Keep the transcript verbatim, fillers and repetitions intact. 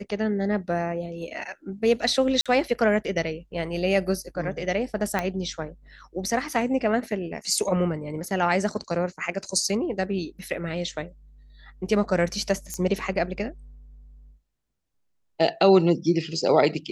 كده ان انا ب يعني بيبقى الشغل شويه في قرارات اداريه، يعني ليا جزء قرارات مم. اداريه، فده ساعدني شويه. وبصراحه ساعدني كمان في ال- في السوق عموما، يعني مثلا لو عايزه اخد قرار في حاجه تخصني ده بي- بيفرق معايا شويه. انتي ما قررتيش تستثمري في حاجه قبل كده؟ اول ما تجيلي فلوس اوعدك